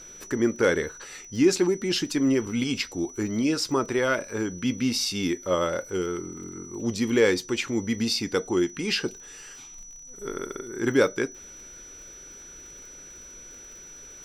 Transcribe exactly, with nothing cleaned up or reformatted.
в комментариях. Если вы пишете мне в личку, не смотря би би си, а удивляясь, почему би би си такое пишет, ребят, это